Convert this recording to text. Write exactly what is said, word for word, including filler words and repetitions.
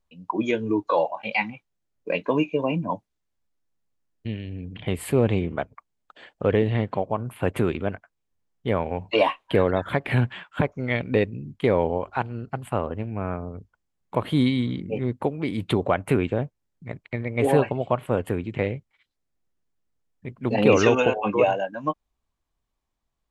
của dân local hay ăn ấy. Bạn có biết cái quán nào không? Ừm, ngày xưa thì bạn ở đây hay có quán phở chửi bạn ạ, kiểu Ê à, kiểu là khách khách đến kiểu ăn ăn phở nhưng mà có khi ê, cũng bị chủ quán chửi cho ấy. Ngày, ngày ngày xưa ôi, có một quán phở chửi như thế, đúng là ngày kiểu xưa local còn luôn. giờ là nó mất